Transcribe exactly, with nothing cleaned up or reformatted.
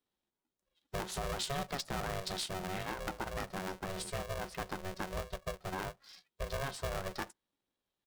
L'observació d'aquesta organització grega va permetre l'aparició d'una flota multicultural i d'una solidaritat